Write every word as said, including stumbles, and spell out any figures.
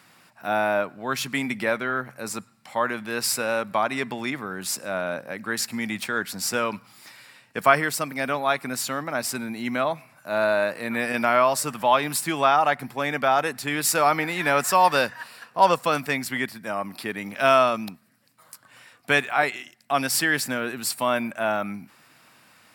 uh, worshiping together as a part of this uh, body of believers uh, at Grace Community Church. And so if I hear something I don't like in a sermon, I send an email. Uh, and and I also, the volume's too loud, I complain about it too. So, I mean, you know, it's all the all the fun things we get to, no, I'm kidding. Um, but I, on a serious note, it was fun. Um,